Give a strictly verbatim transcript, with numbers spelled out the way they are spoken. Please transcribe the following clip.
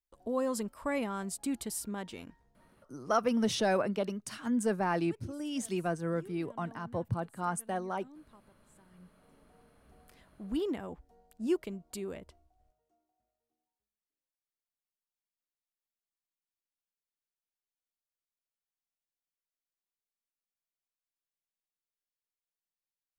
oils and crayons due to smudging. Loving the show and getting tons of value. Please leave us a review on Apple Podcasts. They're like... We know you can do it.